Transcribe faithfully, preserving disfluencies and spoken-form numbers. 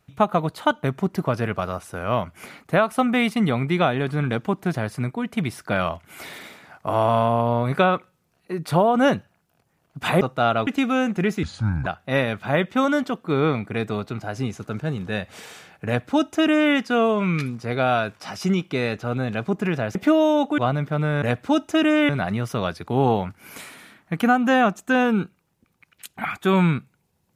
입학하고 첫 레포트 과제를 받았어요. 대학 선배이신 영디가 알려주는 레포트 잘 쓰는 꿀팁 있을까요? 어, 그러니까 저는 발표다라고 꿀팁은 드릴 수 있습니다. 예, 발표는 조금 그래도 좀 자신 있었던 편인데 레포트를 좀 제가 자신 있게 저는 레포트를 잘 발표 하는 편은 레포트를 아니었어가지고 그렇긴 한데 어쨌든 좀